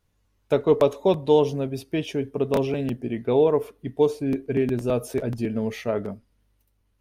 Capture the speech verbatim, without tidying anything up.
Такой подход должен обеспечивать продолжение переговоров и после реализации отдельного шага.